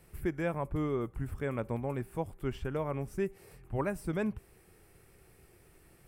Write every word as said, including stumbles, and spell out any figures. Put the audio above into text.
fait d'air un peu plus frais en attendant les fortes chaleurs annoncées pour la semaine.